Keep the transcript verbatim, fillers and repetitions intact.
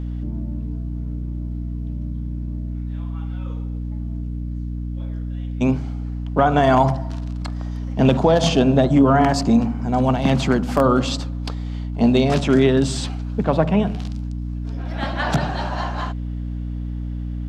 Right now, and the question that you are asking, and I want to answer it first, and the answer is because I can.